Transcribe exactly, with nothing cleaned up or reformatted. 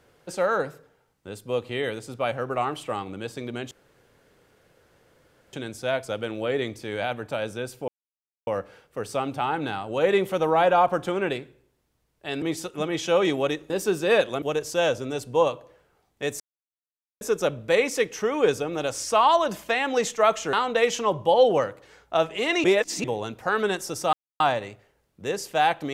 This earth, this book here, this is by Herbert Armstrong, The Missing Dimension in Sex. I've been waiting to advertise this for, for, for some time now, waiting for the right opportunity. And let me, let me show you what it, this is it, what it says in this book. It's, it's a basic truism that a solid family structure, foundational bulwark of any stable and permanent society. This fact means